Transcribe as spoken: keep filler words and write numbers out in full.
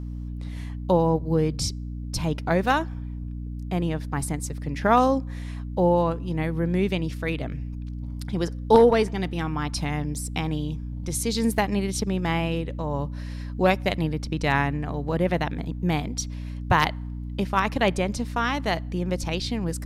or would take over any of my sense of control, or, you know, remove any freedom. It was always going to be on my terms. Any decisions that needed to be made, or work that needed to be done, or whatever that meant. But if I could identify that the invitation was